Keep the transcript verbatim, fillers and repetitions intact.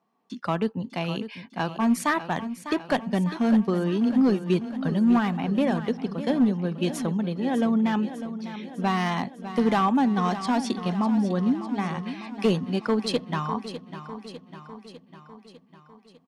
chị có được những cái uh, quan sát và tiếp cận gần hơn với những người Việt ở nước ngoài, mà em biết ở Đức thì có rất là nhiều người Việt sống ở đấy rất là lâu năm, và từ đó mà nó cho chị cái mong muốn là kể những cái câu chuyện đó.